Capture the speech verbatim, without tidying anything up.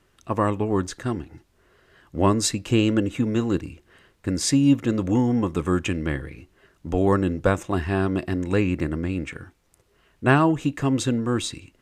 of our Lord's coming. Once he came in humility, conceived in the womb of the Virgin Mary, born in Bethlehem and laid in a manger. Now he comes in mercy,